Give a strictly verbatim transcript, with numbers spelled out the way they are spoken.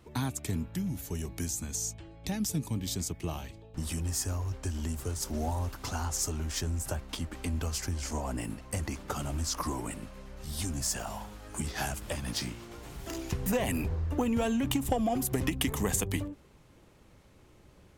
ads can do for your business. Terms and conditions apply. Unicel delivers world-class solutions that keep industries running and economies growing. Unicel, we have energy. Then, when you are looking for Mom's birthday cake recipe,